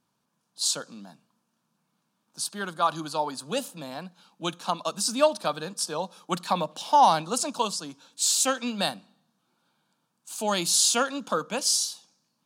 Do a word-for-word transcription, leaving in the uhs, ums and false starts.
certain men. The Spirit of God, who is always with man, would come, this is the old covenant still, would come upon, listen closely, certain men for a certain purpose